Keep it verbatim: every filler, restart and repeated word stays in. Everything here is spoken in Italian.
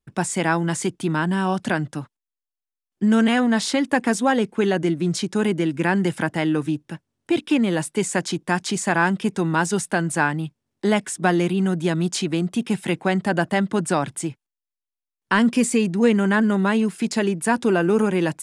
passerà una settimana a Otranto. Non è una scelta casuale quella del vincitore del Grande Fratello V I P, perché nella stessa città ci sarà anche Tommaso Stanzani, l'ex ballerino di Amici venti che frequenta da tempo Zorzi. Anche se i due non hanno mai ufficializzato la loro relazione,